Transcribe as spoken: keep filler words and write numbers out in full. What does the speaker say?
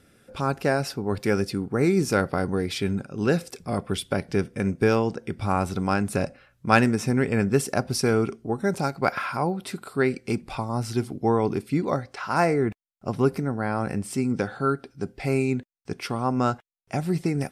Podcasts will work together to raise our vibration, lift our perspective, and build a positive mindset. My name is Henry, and in this episode, we're going to talk about how to create a positive world. If you are tired of looking around and seeing the hurt, the pain, the trauma, everything that